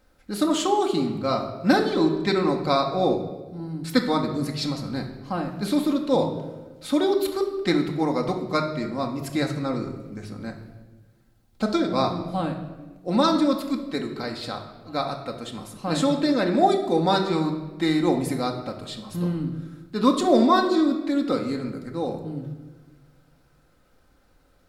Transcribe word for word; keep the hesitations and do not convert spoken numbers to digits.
でその商品が何を売ってるのかをステップワンで分析しますよね、はい、でそうするとそれを作ってるところがどこかっていうのは見つけやすくなるんですよね。例えば、はい、おまんじゅうを作ってる会社があったとします、はい、で商店街にもう一個おまんじゅうを売っているお店があったとしますと、うん、でどっちもおまんじゅう売ってるとは言えるんだけど、うん、